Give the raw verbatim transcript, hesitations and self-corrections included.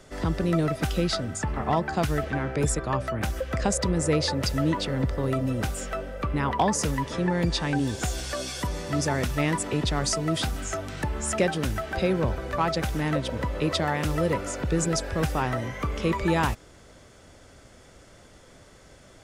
Company notifications are all covered in our basic offering, customization to meet your employee needs. Now also in Khmer and Chinese. Use our advanced H R solutions. Scheduling, payroll, project management, H R analytics, business profiling, K P I.